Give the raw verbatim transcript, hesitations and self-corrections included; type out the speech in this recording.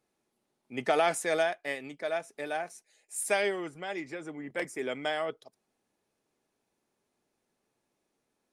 Nicolas Ehlers, euh, Nicolas Ehlers, sérieusement, les Jets de Winnipeg, c'est le meilleur top